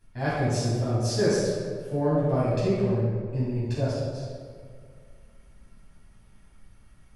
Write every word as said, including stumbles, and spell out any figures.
Atkinson found cysts formed by a tapeworm in the intestines.